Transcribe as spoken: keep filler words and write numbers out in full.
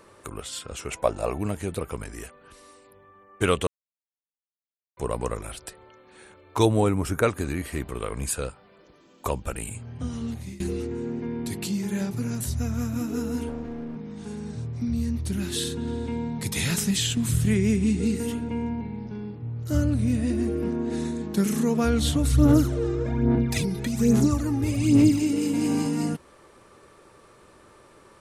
a su espalda, alguna que otra comedia, pero todo por amor al arte, como el musical que dirige y protagoniza Company. Alguien te quiere abrazar mientras que te hace sufrir. Alguien te roba el sofá, te impide dormir.